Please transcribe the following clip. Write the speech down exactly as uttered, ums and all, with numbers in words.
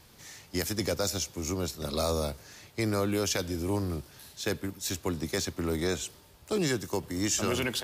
Για αυτή την κατάσταση που ζούμε στην Ελλάδα είναι όλοι όσοι αντιδρούν στις πολιτικές επιλογές των ιδιωτικοποιήσεων.